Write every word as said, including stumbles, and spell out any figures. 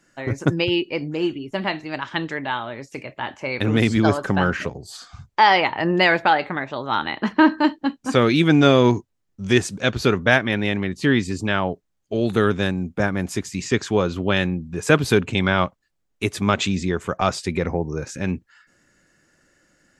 may it maybe sometimes even a hundred dollars to get that tape, and maybe with expensive. commercials. Oh uh, yeah, and there was probably commercials on it. So even though this episode of Batman the Animated Series is now older than Batman sixty-six was when this episode came out, it's much easier for us to get a hold of this. And